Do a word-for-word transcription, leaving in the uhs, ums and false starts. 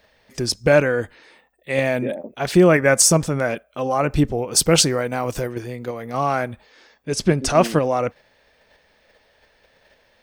this better. And yeah. I feel like that's something that a lot of people, especially right now with everything going on, it's been tough for a lot of